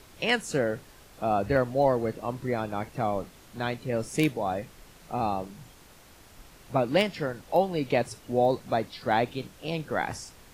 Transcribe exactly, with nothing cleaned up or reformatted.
answer, uh, there are more with Umbreon, Noctowl, Ninetales, Sableye. Um, but Lantern only gets walled by Dragon and Grass.